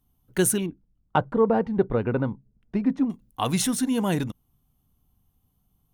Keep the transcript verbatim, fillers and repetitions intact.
സർക്കസിൽ അക്രോബാറ്റിന്റെ പ്രകടനം തികച്ചും അവിശ്വസനീയമായിരുന്നു!